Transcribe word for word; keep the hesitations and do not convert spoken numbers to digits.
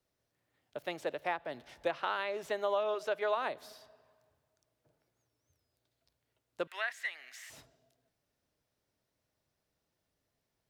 of things that have happened, the highs and the lows of your lives, the blessings